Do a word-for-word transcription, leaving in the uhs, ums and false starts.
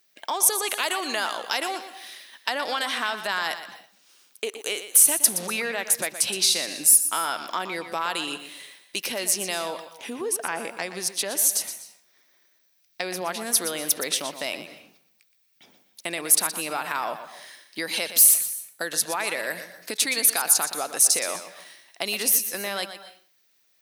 Also, like, I don't know. I don't, I don't want to have that. It, it sets weird expectations um, on your body because, you know, who was I? I was just, I was watching this really inspirational thing. And it was talking about how your hips are just wider. Katrina Scott's talked about this too. And you just, and they're like,